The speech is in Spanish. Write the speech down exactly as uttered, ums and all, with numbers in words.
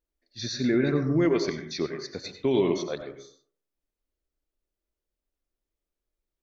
y se celebraron nuevas elecciones casi todos los años.